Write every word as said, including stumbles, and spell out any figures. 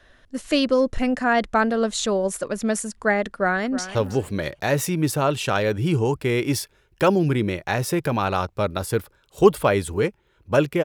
The feeble, pink-eyed bundle of shawls that was Missus Gradgrind. तसव्वुफ में ऐसी मिसाल शायद ही हो कि इस कम उम्री में ऐसे कमालात पर न सिर्फ खुद फाइज हुए बल्कि